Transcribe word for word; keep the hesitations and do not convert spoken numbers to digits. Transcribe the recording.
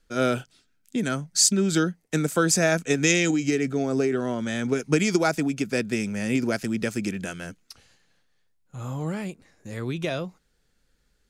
uh, you know, snoozer in the first half, and then we get it going later on, man. But but either way, I think we get that ding, man. Either way, I think we definitely get it done, man. All right, there we go.